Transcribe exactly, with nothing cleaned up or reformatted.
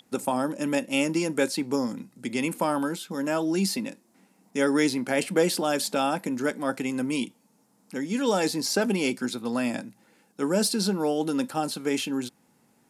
the farm and met Andy and Betsy Boone, beginning farmers who are now leasing it. They are raising pasture-based livestock and direct marketing the meat. They're utilizing seventy acres of the land. The rest is enrolled in the conservation reserve.